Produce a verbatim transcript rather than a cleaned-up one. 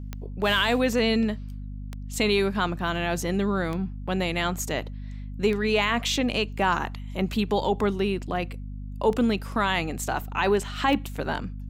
when I was in San Diego Comic-Con and I was in the room when they announced it, the reaction it got and people openly like openly crying and stuff, I was hyped for them.